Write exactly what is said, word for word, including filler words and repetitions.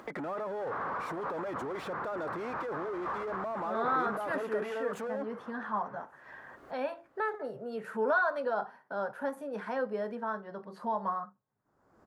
ન રહો. શું તમે જોઈ શકતા નથી કે હું એટીએમ માં મારો પિન દાખલ કરી રહ્યો છું？感觉挺好的。哎，那你你除了那个呃川西，你还有别的地方你觉得不错吗？